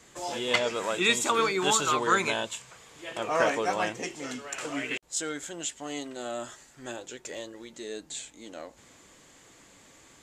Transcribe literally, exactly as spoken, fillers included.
Yeah, but like... You just tell me what you want and I'll bring it. Match. Alright, that might take me a week. So we finished playing uh, Magic, and we did, you know...